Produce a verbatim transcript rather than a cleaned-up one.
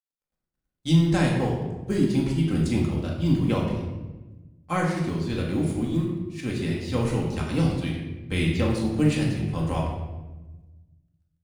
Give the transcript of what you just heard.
因代购未经批准进口的印度药品，二十九岁的刘福英涉嫌销售假药罪，被江苏昆山警方抓捕。